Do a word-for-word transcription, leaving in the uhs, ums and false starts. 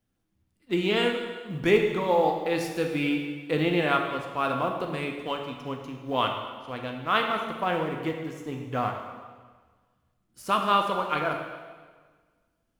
The end big goal is to be in Indianapolis by the month of May twenty twenty-one. So I got nine months to find a way to get this thing done. Somehow, someone, I gotta